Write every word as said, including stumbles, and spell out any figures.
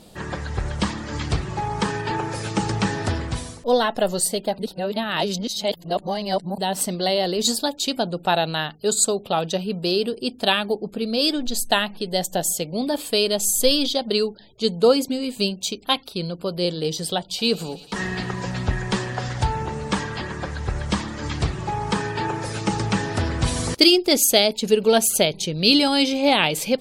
Olá para você que acompanha da Assembleia Legislativa do Paraná. Eu sou Cláudia Ribeiro e trago o primeiro destaque desta segunda-feira, seis de abril de dois mil e vinte, aqui no Poder Legislativo. trinta e sete vírgula sete milhões de reais